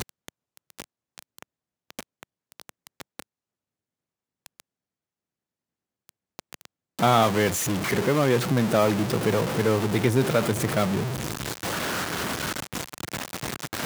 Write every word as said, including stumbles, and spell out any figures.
A ver, sí, creo que me habías comentado algo, pero, pero ¿de qué se trata este cambio?